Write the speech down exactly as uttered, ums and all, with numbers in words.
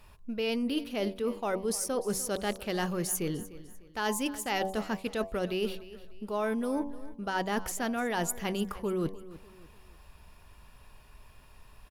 Bandy খেলটো সৰ্বোচ্চ উচ্চতাত খেলা হৈছিল, তাজিক স্বায়ত্তশাসিত প্ৰদেশ গৰ্নো বাদাখছানৰ ৰাজধানী খোৰুত।